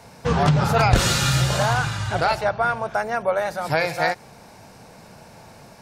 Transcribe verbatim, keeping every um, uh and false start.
Terserah. Ada siapa mau tanya boleh sama saya, saya.